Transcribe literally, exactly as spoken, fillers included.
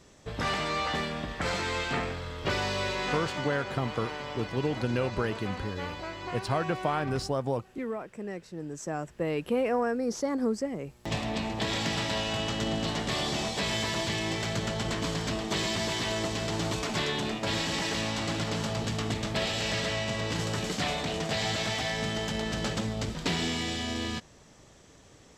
First wear comfort with little to no break-in period. It's hard to find this level of... Your rock connection in the South Bay. K O M E San Jose.